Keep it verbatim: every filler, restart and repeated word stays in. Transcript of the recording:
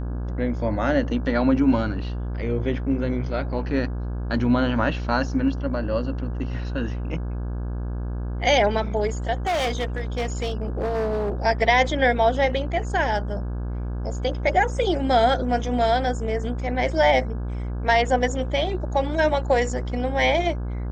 pra me informar, né, tem que pegar uma de humanas. Aí eu vejo com os amigos lá qual que é a de humanas mais fácil, menos trabalhosa pra eu ter que fazer. É uma boa estratégia, porque assim, o, a grade normal já é bem pesada. Você tem que pegar assim, uma, uma de humanas mesmo, que é mais leve. Mas ao mesmo tempo, como é uma coisa que não é